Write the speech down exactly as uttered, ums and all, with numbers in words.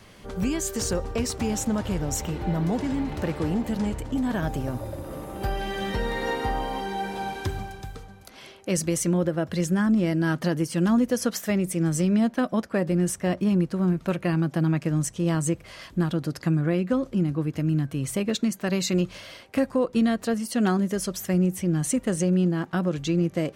Вие сте со Ес Би Ес на македонски, на мобилен, преку интернет и на радио. Ес Би Ес им одава признание на традиционалните собственици на земјата, од која денеска ја емитуваме програмата на македонски јазик, народот Камерегл и неговите минати и сегашни старешини, како и на традиционалните собственици на сите земји на аборџините